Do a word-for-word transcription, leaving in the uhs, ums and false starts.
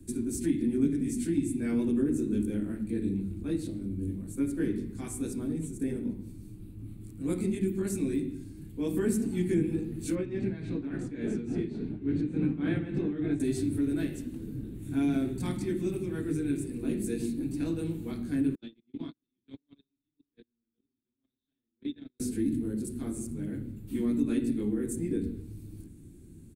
to the street and you look at these trees, now all the birds that live there aren't getting light shone on them anymore. So that's great. Costs less money, sustainable. And what can you do personally? Well, first you can join the International Dark Sky Association, which is an environmental organization for the night. Uh, talk to your political representatives in Leipzig and tell them what kind of lighting you want. You don't want it to be way down the street where it just causes glare. You want the light to go where it's needed.